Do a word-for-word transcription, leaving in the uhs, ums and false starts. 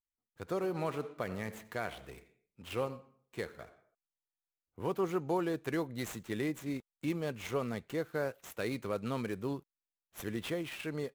которое может понять каждый. Джон Кеха. Вот уже более трех десятилетий имя Джона Кеха стоит в одном ряду с величайшими